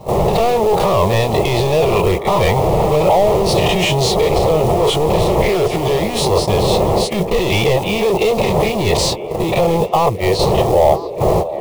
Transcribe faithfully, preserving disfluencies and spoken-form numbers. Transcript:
The time will come, and is inevitably coming, when all institutions based on force will disappear through their uselessness, stupidity, and even inconvenience, becoming obvious to all.